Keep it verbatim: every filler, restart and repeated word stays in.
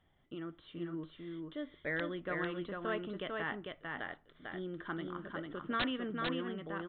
you know, to, you know, to just barely just going, barely just going, so I can just get so that, I can get that, that steam coming off of it. So it's not even so it's not boiling even at that